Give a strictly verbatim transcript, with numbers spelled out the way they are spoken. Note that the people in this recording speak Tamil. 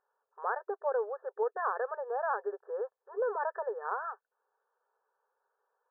மரத்து போற ஊசி போட்டு அரை மணி நேரம் ஆகிடுச்சு, இன்னும் மறக்கலையா?